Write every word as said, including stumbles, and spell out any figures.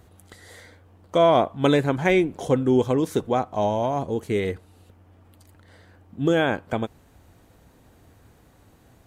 ก็มันเลยทำให้คนดูเขารู้สึกว่าอ๋อโอเคเมื่อกรรม